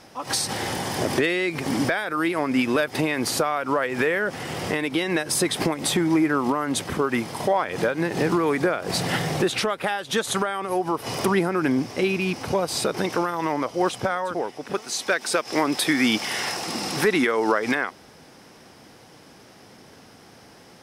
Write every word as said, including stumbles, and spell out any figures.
A big battery on the left-hand side right there, and again that six point two liter runs pretty quiet, doesn't it? It really does. This truck has just around over three hundred eighty plus, I think, around on the horsepower. We'll put the specs up onto the video right now.